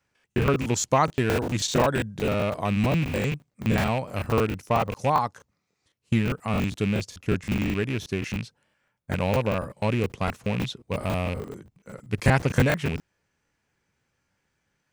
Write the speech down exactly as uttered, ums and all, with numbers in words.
You heard a little spot there. We started uh, on Monday, now heard at five o'clock here on these domestic church community radio stations and all of our audio platforms, uh, the Catholic Connection.